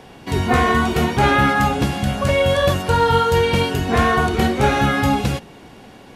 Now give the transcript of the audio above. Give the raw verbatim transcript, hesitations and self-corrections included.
Round and round, wheels going round and round.